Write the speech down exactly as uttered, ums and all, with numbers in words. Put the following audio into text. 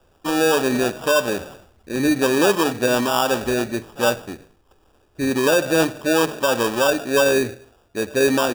Lord in their trouble, and he delivered them out of their distresses. He led them forth by the right way, that they might